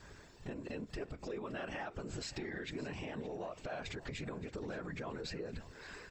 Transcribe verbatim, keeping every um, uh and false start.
And, and typically when that happens, the steer is going to handle a lot faster because you don't get the leverage on his head.